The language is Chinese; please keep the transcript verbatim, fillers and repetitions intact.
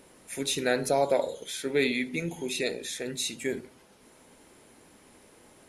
福崎南匝岛是位于兵库县神崎郡